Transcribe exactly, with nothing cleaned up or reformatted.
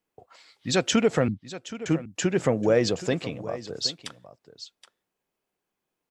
These are two different, these are two different, two, two different ways of thinking about this.